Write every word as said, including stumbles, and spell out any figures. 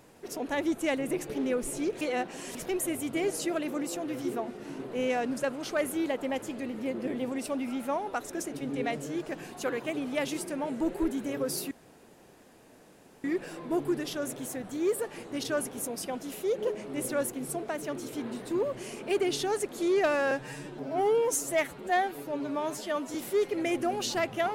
Ils sont invités à les exprimer aussi, et euh, expriment ses idées sur l'évolution du vivant. Et euh, nous avons choisi la thématique de, de l'évolution du vivant parce que c'est une thématique sur laquelle il y a justement beaucoup d'idées reçues. Beaucoup de choses qui se disent, des choses qui sont scientifiques, des choses qui ne sont pas scientifiques du tout, et des choses qui euh, ont certains fondements scientifiques, mais dont chacun